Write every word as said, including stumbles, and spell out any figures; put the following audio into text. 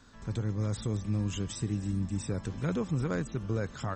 которая была создана уже в середине десятых годов, называется Black Heart